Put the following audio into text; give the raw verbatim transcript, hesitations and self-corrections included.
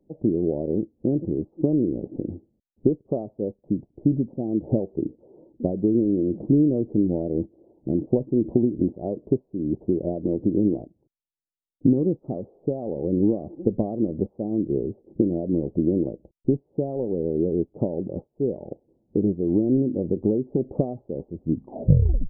healthier water enters from the ocean. This process keeps Puget Sound healthy by bringing in clean ocean water and flushing pollutants out to sea through Admiralty Inlet. Notice how shallow and rough the bottom of the sound is in Admiralty Inlet. This shallow area is called a sill. It is a remnant of the glacial processes